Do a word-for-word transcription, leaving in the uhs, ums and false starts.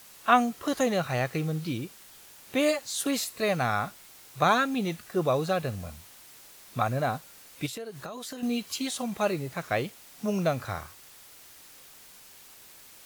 आं फोथायनो हायाखैमोन दि बे स्विस ट्रेनआ बा मिनिट गोबाव जादोंमोन, मानोना बिसोर गावसोरनि थि समफारिनि थाखाय मुंदांखा!